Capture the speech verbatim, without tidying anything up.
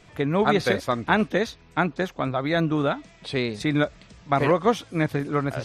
que no hubiese... Antes, antes, antes cuando había en duda, sí. si lo, Marruecos Pero, neces- lo necesitaba.